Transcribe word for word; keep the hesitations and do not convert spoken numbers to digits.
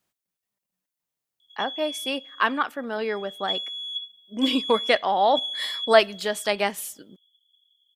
Okay, see, I'm not familiar with like New York at all. Like just I guess